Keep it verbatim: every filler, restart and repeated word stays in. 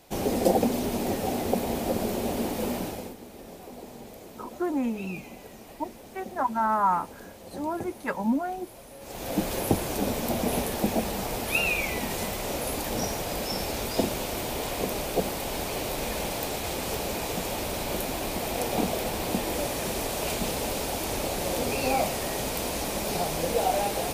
特にこっていうのが正直思い